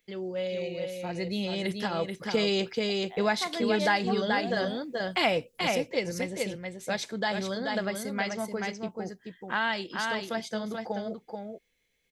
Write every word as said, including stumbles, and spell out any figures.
É, é, fazer dinheiro e tal, porque, porque eu acho que o da Irlanda, é, com certeza, mas assim, mas assim, eu acho que o da Irlanda vai ser mais uma coisa tipo, ai, estão flertando com